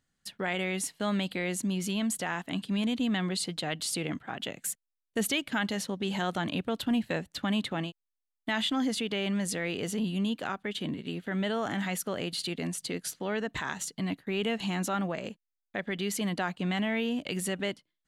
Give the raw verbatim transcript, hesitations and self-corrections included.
writers, filmmakers, museum staff, and community members to judge student projects. The state contest will be held on April twenty-fifth, twenty twenty. National History Day in Missouri is a unique opportunity for middle and high school age students to explore the past in a creative, hands-on way by producing a documentary, exhibit,